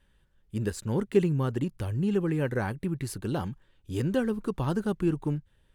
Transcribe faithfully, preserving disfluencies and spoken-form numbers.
இந்த ஸ்நோர்கெலிங் மாதிரி தண்ணில விளையாடுற ஆக்டிவிட்டீஸுக்குலாம் எந்த அளவுக்கு பாதுகாப்பு இருக்கும்?